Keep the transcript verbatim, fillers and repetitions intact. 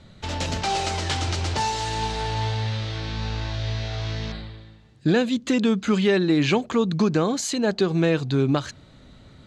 L'invité de Pluriel est Jean-Claude Gaudin, sénateur-maire de Martigny.